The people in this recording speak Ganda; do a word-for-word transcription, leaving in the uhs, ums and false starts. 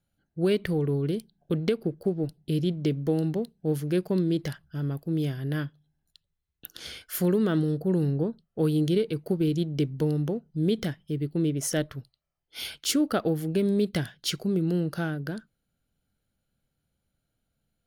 weetooloole odde ku kkubo eridda ebbombo ovugeko mita amakumi ana. Fuluma mu nkulungo oyingire ekkubo eridda ebbombo mita ebikumi bisatu. Kyuka ovuge mita kikumi mu nkaaga